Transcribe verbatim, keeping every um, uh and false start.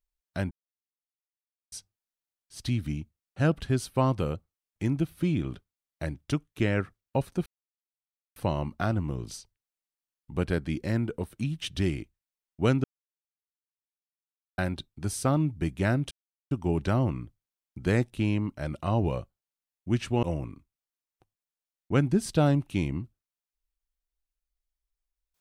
and Stevie helped his father in the field and took care of the farm animals. But at the end of each day, when the and the sun began to go down, there came an hour which was on. When this time came,